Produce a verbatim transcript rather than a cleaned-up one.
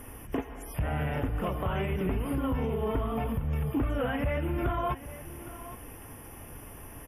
แสบเข้าไปถึงลวงเมื่อเห็นน้อง